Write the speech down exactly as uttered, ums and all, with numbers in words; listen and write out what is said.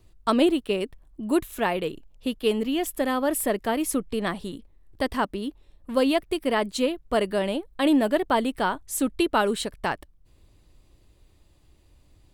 अमेरिकेत, good Friday ही केंद्रीय स्तरावर सरकारी सुट्टी नाही, तथापि, वैयक्तिक राज्ये, परगणे आणि नगरपालिका सुट्टी पाळू शकतात.